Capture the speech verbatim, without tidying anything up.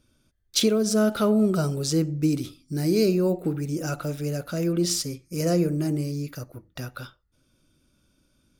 Kiro za kawunga nguze bbiri naye ey'okubiri akaveera kayulise era yonna n'eyiika ku ttaka.